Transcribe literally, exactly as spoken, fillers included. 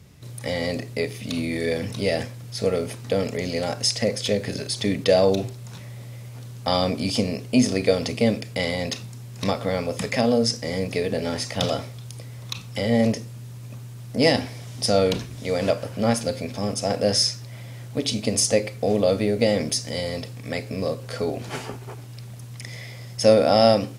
And if you, yeah, sort of don't really like this texture because it's too dull, um, you can easily go into GIMP and muck around with the colours and give it a nice colour. And yeah, so you end up with nice looking plants like this, which you can stick all over your games and make them look cool. So um,